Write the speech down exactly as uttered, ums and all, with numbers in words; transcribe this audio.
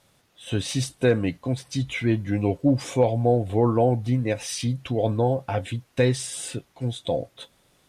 Ce système est constitué d'une roue formant volant d'inertie tournant à vitesse constante.